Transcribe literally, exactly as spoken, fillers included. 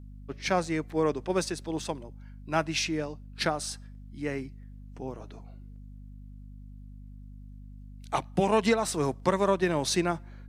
čas jej pôrodu. Povedzte spolu so mnou. Nadišiel čas jej pôrodu. A porodila svojho prvorodeného syna